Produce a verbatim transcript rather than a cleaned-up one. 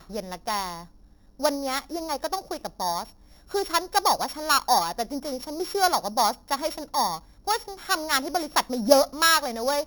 เย็นนะแกวันนี้ยังไงก็ต้องคุยกับบอสคือฉันจะบอกว่าฉันลาออกแต่จริงๆฉันไม่เชื่อหรอกว่าบอสจะให้ฉันออกเพราะฉันทำงานที่บริษัทมาเยอะมากเลยนะเว้ย